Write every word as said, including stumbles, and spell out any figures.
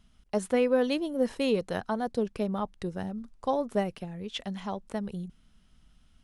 As they were leaving the theatre, Anatole came up to them, called their carriage and helped them in.